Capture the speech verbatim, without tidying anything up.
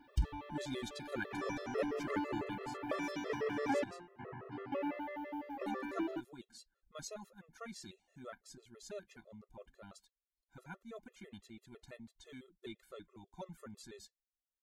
was used to connect up lecture recordings with databases. In a couple of weeks, myself and Tracy, who acts as researcher on the podcast, have had the opportunity to attend two big folklore conferences,